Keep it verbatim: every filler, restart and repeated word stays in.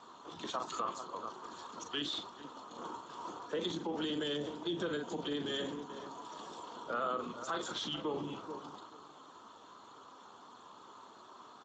geschafft haben. Sprich, technische Probleme, Internetprobleme, ähm, Zeitverschiebung.